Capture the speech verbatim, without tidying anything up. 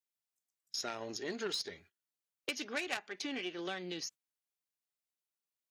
Sounds interesting. It's a great opportunity to learn new